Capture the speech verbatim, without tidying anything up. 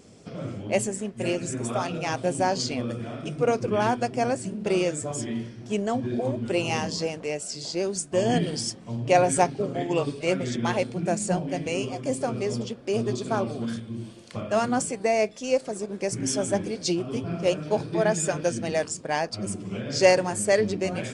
essas empresas que estão alinhadas à agenda. E, por outro lado, aquelas empresas que não cumprem a agenda E S G, os danos que elas acumulam em termos de má reputação também, é questão mesmo de perda de valor. Então, a nossa ideia aqui é fazer com que as pessoas acreditem que a incorporação das melhores práticas gera uma série de benefícios